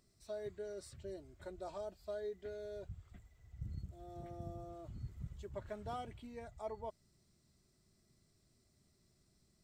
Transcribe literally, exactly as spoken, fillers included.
साइड سترین کندهار ساید چې په کندهار کې هر وخت